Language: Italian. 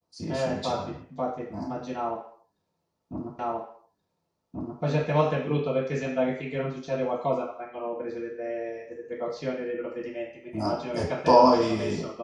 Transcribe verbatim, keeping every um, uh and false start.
Sì, Eh, sì, infatti, certo. infatti, Eh, immaginavo, non immaginavo. non Poi certe volte è brutto perché sembra che finché non succede qualcosa non vengono prese delle, delle precauzioni, dei provvedimenti, quindi no, immagino che il e cartello l'abbiano poi messo.